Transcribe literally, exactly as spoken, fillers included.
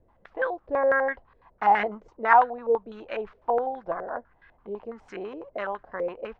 filtered, and now we will be a folder. You can see it'll create a